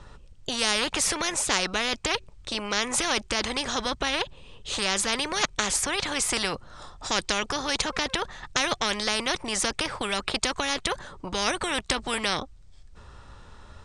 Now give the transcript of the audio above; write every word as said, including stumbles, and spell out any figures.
ইয়াৰে কিছুমান cyber attack কিমান যে অত্যাধুনিক হ'ব পাৰে সেয়া জানি মই আচৰিত হৈছিলোঁ। সতৰ্ক হৈ থকাটো আৰু অনলাইনত নিজকে সুৰক্ষিত কৰাটো বৰ গুৰুত্বপূৰ্ণ।